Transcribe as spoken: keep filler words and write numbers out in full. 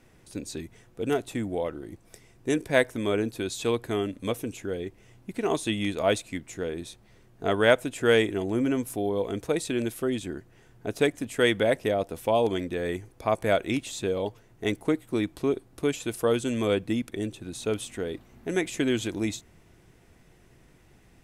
consistency, but not too watery. Then pack the mud into a silicone muffin tray. You can also use ice cube trays. Now wrap the tray in aluminum foil and place it in the freezer. Now take the tray back out the following day, pop out each cell, and quickly pu push the frozen mud deep into the substrate, and make sure there's at least